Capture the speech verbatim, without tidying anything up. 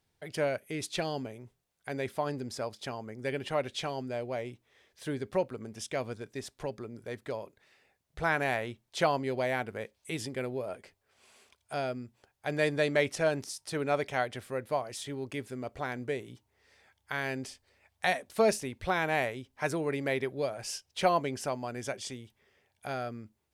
character is charming and they find themselves charming, they're going to try to charm their way through the problem and discover that this problem that they've got, plan A, charm your way out of it, isn't going to work. Um, and then they may turn to another character for advice who will give them a plan B. And uh, firstly, plan A has already made it worse. Charming someone is actually um,